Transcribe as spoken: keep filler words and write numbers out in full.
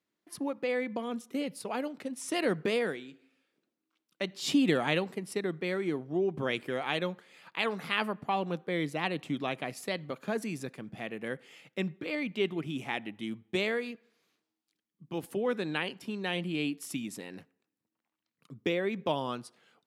That's what Barry Bonds did. So I don't consider Barry a cheater. I don't consider Barry a rule breaker. I don't I don't have a problem with Barry's attitude, like I said, because he's a competitor. And Barry did what he had to do. Barry, before the nineteen ninety-eight season, Barry Bonds